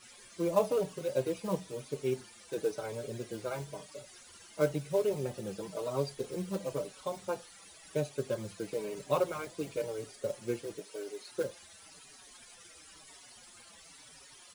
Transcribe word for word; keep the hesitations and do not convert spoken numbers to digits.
We also included additional tools to aid the designer in the design process. Our decoding mechanism allows the input of a complex gesture demonstration and automatically generates the visual declarative script.